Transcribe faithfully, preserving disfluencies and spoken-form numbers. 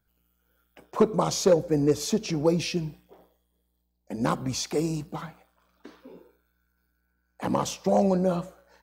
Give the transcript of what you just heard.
to put myself in this situation and not be scathed by it? Am I strong enough